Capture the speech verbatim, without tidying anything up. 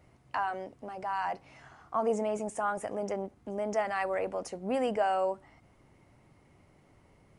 Um, my God, all these amazing songs that Linda, Linda and I were able to really go